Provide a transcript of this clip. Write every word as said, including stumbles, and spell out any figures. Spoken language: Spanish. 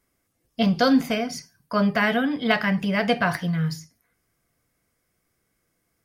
Entonces contaron la cantidad de páginas.